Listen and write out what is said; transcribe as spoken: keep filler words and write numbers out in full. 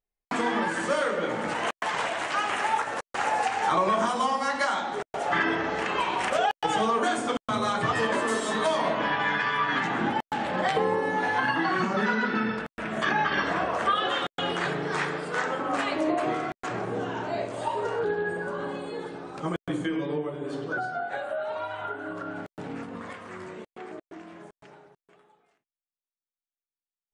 I don't know how long I got. But for the rest of my life, I'm going to serve the Lord. How many feel the Lord in this place?